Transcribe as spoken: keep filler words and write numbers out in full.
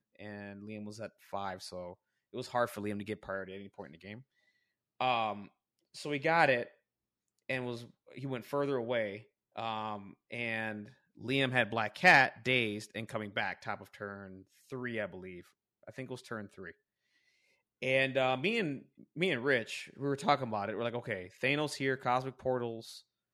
and Liam was at five, so it was hard for Liam to get priority at any point in the game. Um, so he got it, and was he went further away, um, and Liam had Black Cat dazed and coming back, top of turn three, I believe. I think it was turn three. And uh, me and me and Rich, we were talking about it. We're like, okay, Thanos here, Cosmic Portals,